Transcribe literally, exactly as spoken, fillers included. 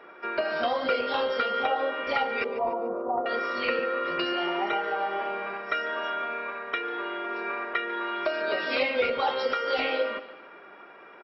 Holding on to hope that we won't fall asleep fast. You're hearing what you say.